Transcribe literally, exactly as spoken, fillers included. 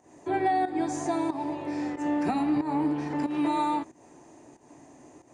I love your song, so come on, come on.